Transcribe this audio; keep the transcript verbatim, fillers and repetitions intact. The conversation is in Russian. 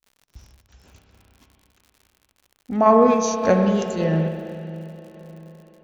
малыш комедия